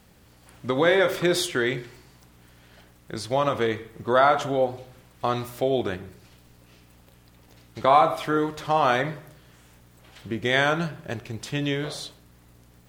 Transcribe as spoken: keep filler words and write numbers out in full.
The way of history is one of a gradual unfolding. God, through time, began and continues